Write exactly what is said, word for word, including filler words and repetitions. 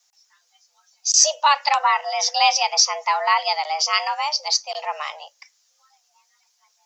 S'hi pot trobar l'església de Santa Eulàlia de les Ànoves, d'estil romànic.